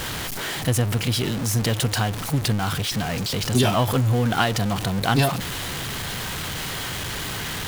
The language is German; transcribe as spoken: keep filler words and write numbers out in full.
Das ist ja wirklich, das sind ja total gute Nachrichten eigentlich, dass ja. man auch im hohen Alter noch damit anfängt. Ja.